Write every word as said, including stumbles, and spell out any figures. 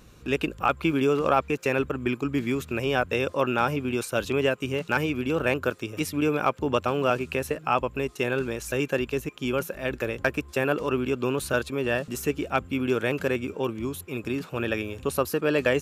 लेकिन आपकी वीडियोस और आपके चैनल पर बिल्कुल भी व्यूज नहीं आते हैं और ना ही वीडियो सर्च में जाती है, ना ही वीडियो रैंक करती है। इस वीडियो में आपको बताऊंगा कि कैसे आप अपने चैनल में सही तरीके से कीवर्ड्स ऐड करें ताकि चैनल और वीडियो दोनों सर्च में जाए, जिससे कि आपकी वीडियो रैंक करेगी और व्यूज इंक्रीज होने लगेंगे। तो सबसे पहले गाइस